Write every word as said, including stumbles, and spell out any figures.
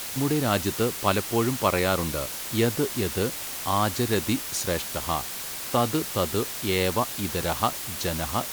നമ്മുടെ രാജ്യത്ത് പലപ്പോഴും പറയാറുണ്ട് യത് യത് ആചരതി ശ്രേഷ്ഠഃ തത് തത് ഏവ ഇതരഃ ജനഃ